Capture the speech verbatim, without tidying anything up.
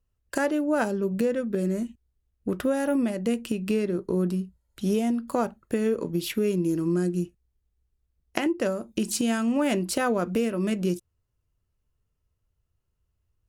Kadi war lugedo bene otwero medde ki gedo odi pien kot pe obi cwe i nino magi. Ento i ceng ang'wen ca wabiro me dyeci